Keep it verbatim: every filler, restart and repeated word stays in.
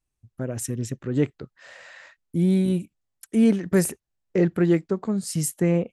para hacer ese proyecto. Y, y pues el proyecto consiste